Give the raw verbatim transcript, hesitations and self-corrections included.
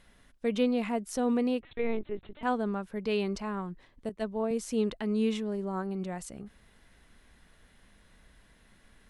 Virginia had so many experiences to tell them of her day in town that the boys seemed unusually long in dressing.